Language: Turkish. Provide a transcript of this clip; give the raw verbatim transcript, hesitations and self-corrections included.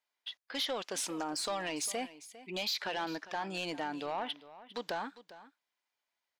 Kış ortasından sonra ise güneş karanlıktan yeniden doğar. Bu da